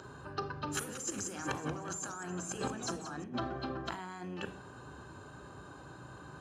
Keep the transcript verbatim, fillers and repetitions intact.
For this example, we'll assign sequence one and